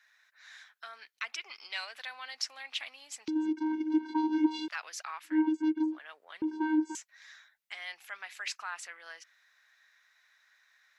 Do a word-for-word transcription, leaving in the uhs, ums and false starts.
Um, I didn't know that I wanted to learn Chinese and that was offered one oh one. And from my first class, I realized